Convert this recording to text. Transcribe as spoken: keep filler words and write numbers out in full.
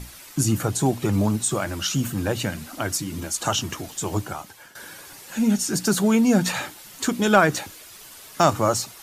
Sie verzog den Mund zu einem schiefen Lächeln, als sie ihm das Taschentuch zurückgab. »Jetzt ist es ruiniert. Tut mir leid.« »Ach was,